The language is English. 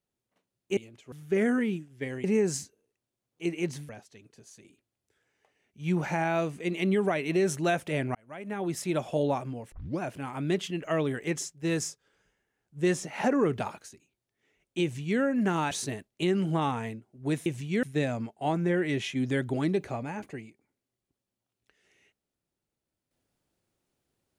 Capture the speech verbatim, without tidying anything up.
It's very, very, it is, it, it's interesting to see. You have, and, and you're right, it is left and right. Right now we see it a whole lot more from left. Now, I mentioned it earlier, it's this, this heterodoxy. If you're not sent in line with, if you're them on their issue, they're going to come after you.